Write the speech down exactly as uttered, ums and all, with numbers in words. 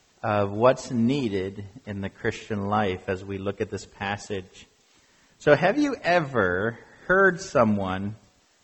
of what's needed in the Christian life as we look at this passage. So have you ever heard someone